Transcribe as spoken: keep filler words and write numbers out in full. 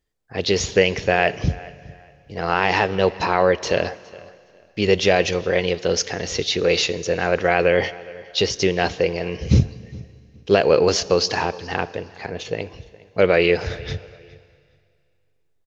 I just think that, you know, I have no power to be the judge over any of those kind of situations, and I would rather just do nothing and let what was supposed to happen happen, kind of thing. What about you?